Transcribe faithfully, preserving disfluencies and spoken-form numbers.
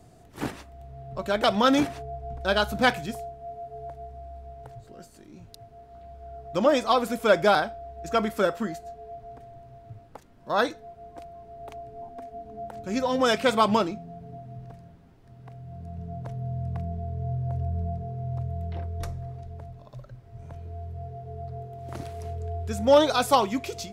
Okay, I got money. I got some packages. So let's see. The money is obviously for that guy. It's gotta be for that priest. Right? Because he's the only one that cares about money. This morning I saw Yukichi